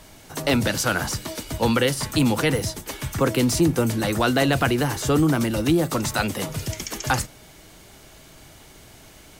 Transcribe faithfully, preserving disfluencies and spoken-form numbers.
En personas, hombres y mujeres. Porque en Sinton la igualdad y la paridad son una melodía constante. Hasta